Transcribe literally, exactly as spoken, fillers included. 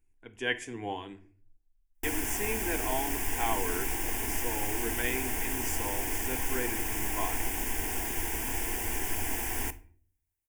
Objection one. It would seem that all the powers of the soul remain in the soul separated from the body.